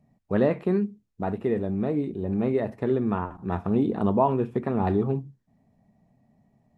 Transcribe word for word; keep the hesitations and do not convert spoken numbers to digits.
ولكن بعد كده لما اجي لما اجي اتكلم مع مع فريق، انا بعرض الفكره اللي عليهم